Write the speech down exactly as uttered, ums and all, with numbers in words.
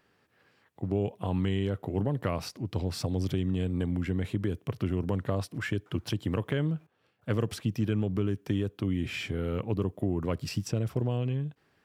Kubo, a my jako Urbancast u toho samozřejmě nemůžeme chybět, protože Urbancast už je tu třetím rokem, Evropský týden mobility je tu již od roku dva tisíce neformálně